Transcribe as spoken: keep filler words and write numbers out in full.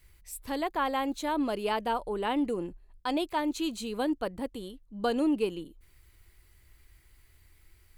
स्थलकालांच्या मर्यादा ओलांडून अनेकांची जीवनपद्धती बनून गेली.